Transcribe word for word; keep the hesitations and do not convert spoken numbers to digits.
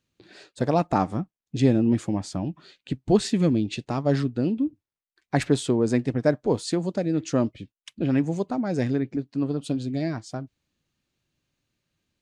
Só que ela estava gerando uma informação que possivelmente estava ajudando as pessoas a interpretarem, pô, se eu votaria no Trump, eu já nem vou votar mais, a Hillary Clinton tem noventa por cento de ganhar, sabe?